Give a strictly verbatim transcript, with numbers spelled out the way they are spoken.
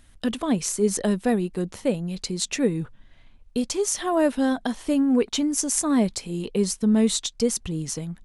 Advice is a very good thing, it is true. It is, however, a thing which in society is the most displeasing.